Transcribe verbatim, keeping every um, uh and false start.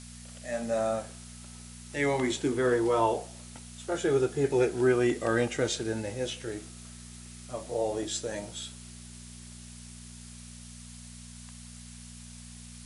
and uh, they always do very well, especially with the people that really are interested in the history of all these things.